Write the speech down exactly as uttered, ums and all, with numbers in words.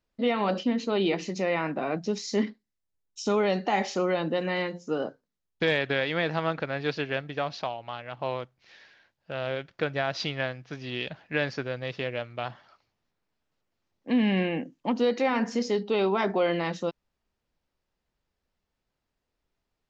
这边我听说也是这样的，就是熟人带熟人的那样子。对对，因为他们可能就是人比较少嘛，然后呃更加信任自己认识的那些人吧。嗯，我觉得这样其实对外国人来说，